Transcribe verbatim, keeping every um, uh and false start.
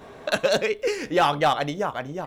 หยอกหยอกอันนี้หยอกอันนี้หยอก